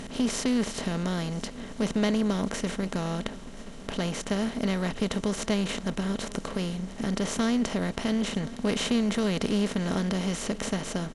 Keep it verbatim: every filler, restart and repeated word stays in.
He soothed her mind with many marks of regard, placed her in a reputable station about the Queen, and assigned her a pension which she enjoyed even under his successor.